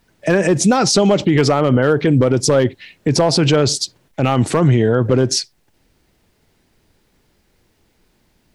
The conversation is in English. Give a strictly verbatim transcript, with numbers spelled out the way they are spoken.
and it's not so much because I'm American, but it's like, it's also just, and I'm from here, but it's,